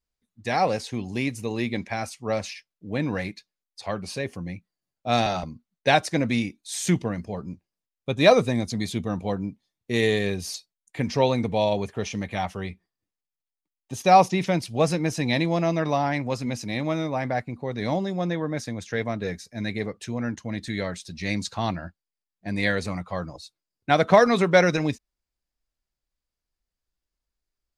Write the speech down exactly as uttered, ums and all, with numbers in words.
Dallas, who leads the league in pass rush win rate, it's hard to say for me. Um, that's going to be super important. But the other thing that's going to be super important is controlling the ball with Christian McCaffrey. The Dallas defense wasn't missing anyone on their line, wasn't missing anyone in their linebacking core. The only one they were missing was Trayvon Diggs, and they gave up two hundred twenty-two yards to James Conner and the Arizona Cardinals. Now, the Cardinals are better than we